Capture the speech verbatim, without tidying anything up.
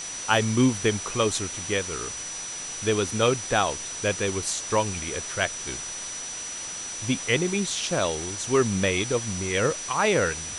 I moved them closer together. There was no doubt that they were strongly attracted. The enemy's shells were made of mere iron.